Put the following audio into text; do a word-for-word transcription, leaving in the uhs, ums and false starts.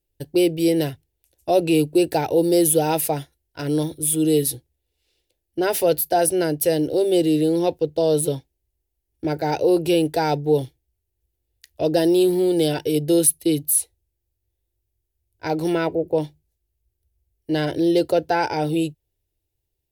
kpebie na ọ ga-ekwe ka o mezuo afọ anọ zuru ezu. N'afọ two thousand ten, o meriri nhọpụta ọzọ maka oge nke abụọ. Ọganihu na Edo steeti, agụmakwụkwọ na nlekọta ahụike.